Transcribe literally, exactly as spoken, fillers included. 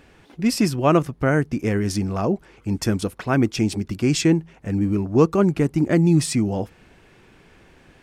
This is one of the priority areas in Laos in terms of climate change mitigation, and we will work on getting a new seawall.